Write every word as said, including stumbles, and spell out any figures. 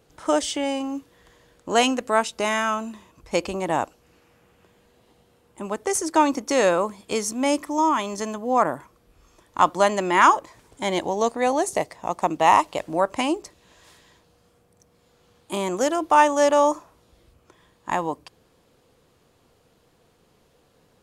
pushing, laying the brush down, picking it up. And what this is going to do is make lines in the water. I'll blend them out and it will look realistic. I'll come back, get more paint, and little by little I will